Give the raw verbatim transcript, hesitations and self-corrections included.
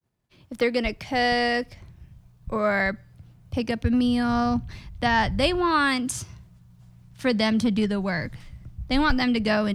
if they're gonna cook or pick up a meal, that they want for them to do the work. They want them to go and